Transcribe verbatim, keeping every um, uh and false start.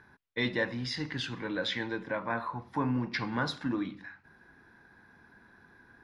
Ella dice que su relación de trabajo fue mucho más fluida.